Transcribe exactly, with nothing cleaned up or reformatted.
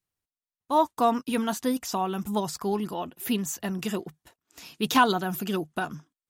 Bakom gymnastiksalen på vår skolgård finns en grop. Vi kallar den för gropen.